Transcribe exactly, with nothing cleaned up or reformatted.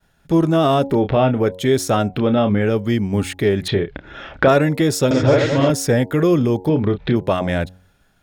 પૂરના આ તોફાન વચ્ચે સાંત્વના મેળવવી મુશ્કેલ છે કારણ કે સંઘર્ષમાં સેંકડો લોકો મૃત્યુ પામ્યા છે.